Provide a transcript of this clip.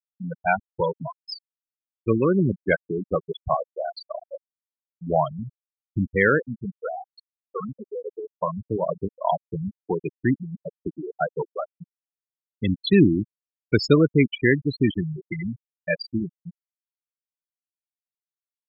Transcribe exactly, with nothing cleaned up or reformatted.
in the past twelve months. The learning objectives of this podcast are: one. Compare and contrast current available pharmacologic options for the treatment of severe hypoglycemia. And two. Facilitate shared decision-making, S D M.